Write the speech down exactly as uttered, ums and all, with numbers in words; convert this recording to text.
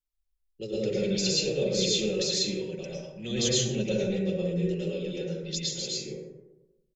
La determinació de l'acció de l'acció, però, no és completament dependent de la via d'administració.